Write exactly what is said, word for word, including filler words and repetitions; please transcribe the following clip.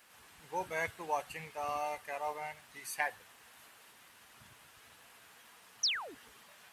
Go back to watching the caravan, he said.